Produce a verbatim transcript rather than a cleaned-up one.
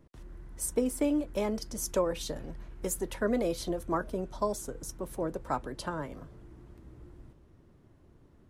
Spacing and distortion is the termination of marking pulses before the proper time.